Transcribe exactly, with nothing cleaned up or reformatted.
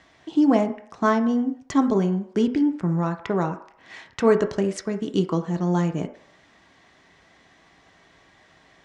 He went climbing, tumbling, leaping from rock to rock, toward the place where the eagle had alighted.